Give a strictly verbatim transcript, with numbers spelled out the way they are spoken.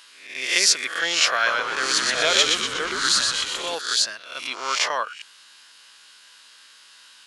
In the case of the Crane trial, there was a reduction from thirty percent to twelve percent of the ore charged.